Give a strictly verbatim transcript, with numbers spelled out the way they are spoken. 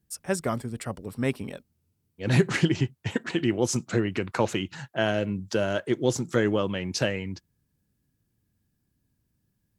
has gone through the trouble of making it. And it really, it really wasn't very good coffee, and uh, it wasn't very well maintained.